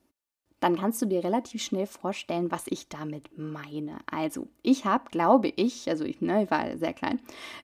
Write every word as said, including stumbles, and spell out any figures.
dann kannst du dir relativ schnell vorstellen, was ich damit meine. Also, ich habe, glaube ich, also ich, ne, ich war sehr klein,